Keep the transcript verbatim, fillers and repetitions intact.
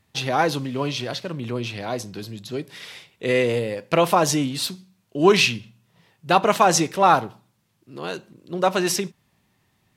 de reais ou milhões de... Acho que eram milhões de reais em dois mil e dezoito. É, para fazer isso. Hoje, dá para fazer, claro. Não, é, não dá para fazer cem